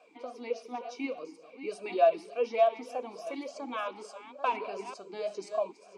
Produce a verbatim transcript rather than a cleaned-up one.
legislativos e os melhores projetos serão selecionados para que os estudantes